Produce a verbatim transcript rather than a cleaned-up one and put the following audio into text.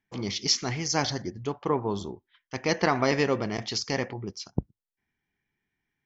Rovněž i snahy zařadit do provozu také tramvaje vyrobené v České republice.